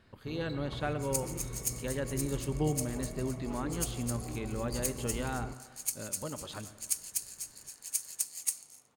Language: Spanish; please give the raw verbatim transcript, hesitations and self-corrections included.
No es algo que haya tenido su boom en este último año, sino que lo haya hecho ya, eh, bueno, pues